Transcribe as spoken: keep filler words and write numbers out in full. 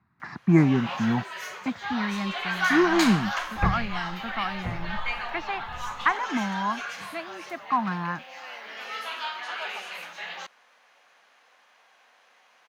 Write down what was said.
experience niyo. Experience ko na. Mm. Totoo yan, totoo yan. Kasi, alam mo, naisip ko nga,